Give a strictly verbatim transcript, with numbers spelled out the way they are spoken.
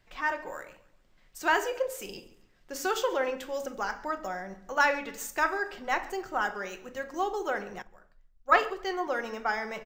category. So as you can see, the social learning tools in Blackboard Learn allow you to discover, connect, and collaborate with your global learning network right within the learning environment